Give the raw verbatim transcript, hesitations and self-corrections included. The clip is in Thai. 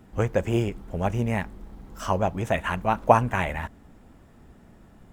เฮ้ยแต่พี่ผมว่าที่เนี่ยเขาแบบวิสัยทัศน์ว่ากว้างไกลนะ